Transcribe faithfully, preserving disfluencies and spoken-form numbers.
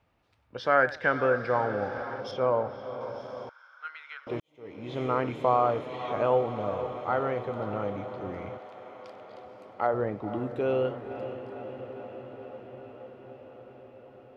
besides Kemba and John Wall. So, let me get this straight. He's a ninety-five? Hell no. I rank him a ninety-three. I rank Luka